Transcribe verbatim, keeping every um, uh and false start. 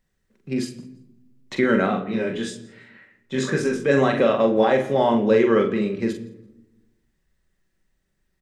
He's tearing up, you know, just just because it's been like a, a lifelong labor of being his